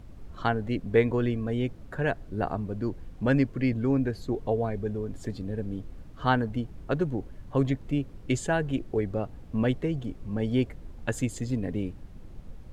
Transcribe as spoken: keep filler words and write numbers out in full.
ꯍꯥꯟꯅꯗꯤ ꯕꯦꯡꯒꯣꯂꯤ ꯃꯌꯦꯛ ꯈꯔ ꯂꯥꯛꯑꯝꯕꯗꯨ ꯃꯅꯤꯄꯨꯔꯤ ꯂꯣꯟꯗꯁꯨ ꯑꯋꯥꯏꯕ ꯂꯣꯟ ꯁꯤꯖꯤꯟꯅꯔꯝꯃꯤ ꯍꯥꯟꯅꯗꯤ ꯑꯗꯨꯕꯨ ꯍꯧꯖꯤꯛꯇꯤ ꯏꯁꯥꯒꯤ ꯑꯣꯏꯕ ꯃꯩꯇꯩꯒꯤ ꯃꯌꯦꯛ ꯑꯁꯤ ꯁꯤꯖꯤꯟꯅꯔꯦ꯫